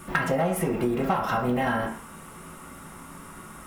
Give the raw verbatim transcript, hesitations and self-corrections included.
อาจจะได้สื่อดีหรือเปล่าครับนีนา